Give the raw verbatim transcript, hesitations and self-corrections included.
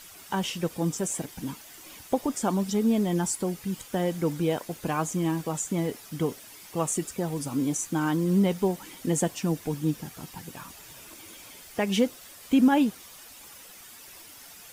až do konce srpna. Pokud samozřejmě nenastoupí v té době o prázdninách vlastně do klasického zaměstnání nebo nezačnou podnikat a tak dále. Takže ty mají